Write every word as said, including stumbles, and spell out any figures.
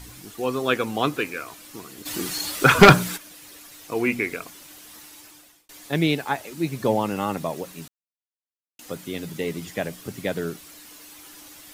This wasn't like a month ago. This was a week ago. I mean, I, we could go on and on about what needs, but at the end of the day, they just got to put together